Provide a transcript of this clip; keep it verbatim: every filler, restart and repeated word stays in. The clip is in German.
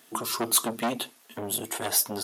Naturschutzgebiet im Südwesten